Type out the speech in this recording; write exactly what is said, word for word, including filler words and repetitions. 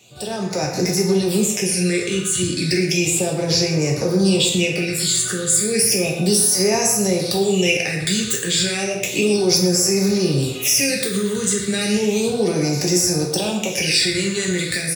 Трампа, где были высказаны эти и другие соображения внешнеполитического свойства, бессвязной, полной обид, жалоб и ложных заявлений. Все это выводит на новый уровень призыва Трампа к расширению американского